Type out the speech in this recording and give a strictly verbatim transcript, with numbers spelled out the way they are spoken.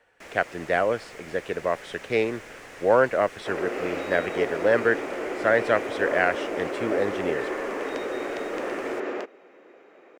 Captain Dallas, Executive Officer Kane, Warrant Officer Ripley, Navigator Lambert, Science Officer Ash, and two engineers.